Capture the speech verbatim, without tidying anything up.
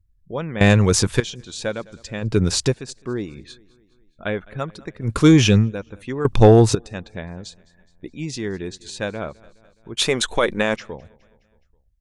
One man was sufficient to set up the tent in the stiffest breeze. I have come to the conclusion that the fewer poles a tent has, the easier it is to set up, which seems quite natural.